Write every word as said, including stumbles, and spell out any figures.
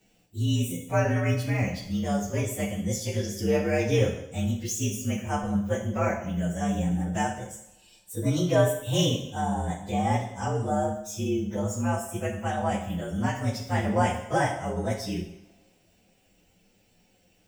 He's part of an arranged marriage. And he goes, wait a second, this chick will just do whatever I do. And he proceeds to make hop on the foot and bark. And he goes, oh yeah, I'm not about this. So then he goes, hey, uh, Dad, I would love to go somewhere else, see if I can find a wife. And he goes, I'm not going to let you find a wife, but I will let you